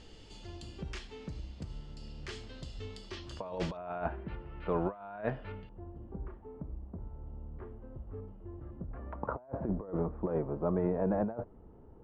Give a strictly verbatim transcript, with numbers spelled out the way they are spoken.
Followed by the rye. Classic bourbon flavors. I mean, and, and that's